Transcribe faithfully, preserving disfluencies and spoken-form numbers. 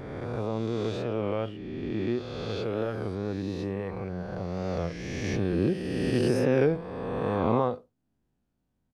Ama